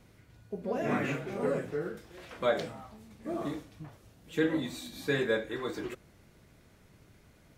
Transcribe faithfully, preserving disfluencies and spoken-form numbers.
Well, Blanche. But you, shouldn't you say that it was a